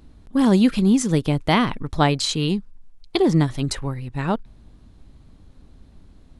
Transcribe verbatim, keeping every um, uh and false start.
"Well, you can easily get that," replied she. "It is nothing to worry about."